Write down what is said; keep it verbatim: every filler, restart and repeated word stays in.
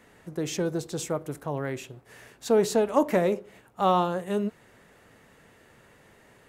They show this disruptive coloration. So he said, okay, uh, and